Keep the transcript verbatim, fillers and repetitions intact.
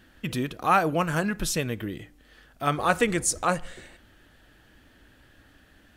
Dude, I one hundred percent agree. Um, I think it's... I.